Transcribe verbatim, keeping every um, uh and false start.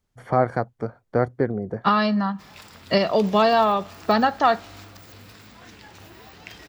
Fark attı. Dört bir miydi? Aynen. E, o bayağı ben hatta